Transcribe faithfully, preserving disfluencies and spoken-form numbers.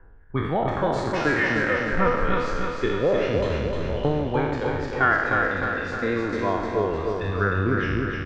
With more concentration of purpose, it Washington will all weight of his character into the scales of our cause in revolution.